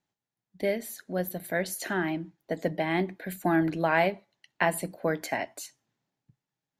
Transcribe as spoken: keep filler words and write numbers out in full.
This was the first time that the band performed live as a quartet.